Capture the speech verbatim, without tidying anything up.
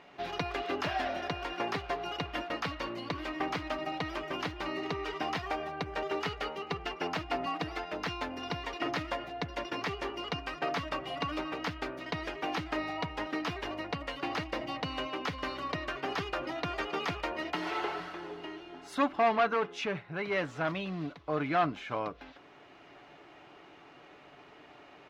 صبح آمد و چهره زمین عریان شد،